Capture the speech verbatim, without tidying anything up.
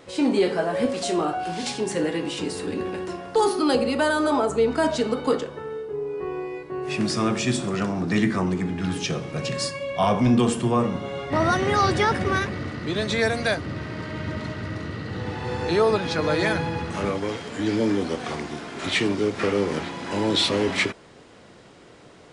Şimdiye kadar hep içime attım. Hiç kimselere bir şey söylemedim. Dostuna giriyor, ben anlamaz mıyım? Kaç yıllık kocam. Şimdi sana bir şey soracağım ama delikanlı gibi dürüst cevap vereceksin. Abimin dostu var mı? Babam iyi olacak mı? Birinci yerinde. İyi olur inşallah ya. Araba limonla da kaldı. İçinde para var ama sahip çık.